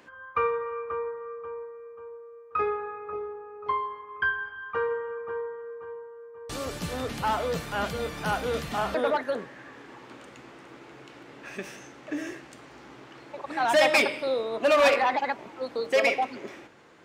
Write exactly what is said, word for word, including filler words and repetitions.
Sepi, no lo voy. Sepi.